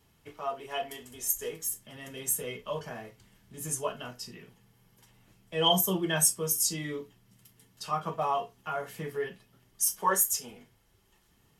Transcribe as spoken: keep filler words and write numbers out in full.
They probably had made mistakes, and then they say, okay, this is what not to do. And also, we're not supposed to talk about our favorite sports team.